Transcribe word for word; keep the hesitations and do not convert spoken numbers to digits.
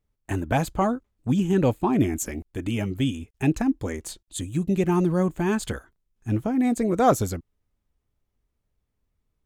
And the best part? We handle financing, the D M V, and templates so you can get on the road faster. And financing with us is a